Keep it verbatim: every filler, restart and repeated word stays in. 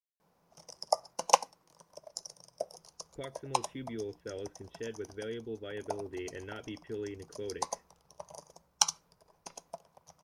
Proximal tubule cells can shed with variable viability and not be purely necrotic.